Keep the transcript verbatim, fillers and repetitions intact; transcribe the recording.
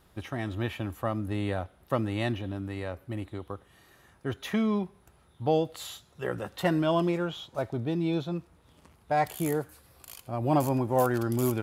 the transmission from the uh, from the engine in the uh, Mini Cooper. There's two bolts. They're the ten millimeters like we've been using back here. Uh, one of them we've already removed.